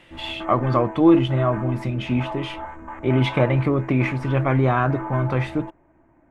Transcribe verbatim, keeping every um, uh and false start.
alguns autores, né, alguns cientistas, eles querem que o texto seja avaliado quanto à estrutura